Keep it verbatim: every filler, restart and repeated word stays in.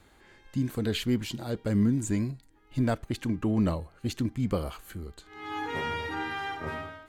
die ihn von der Schwäbischen Alb bei Münsing hinab Richtung Donau, Richtung Biberach führt.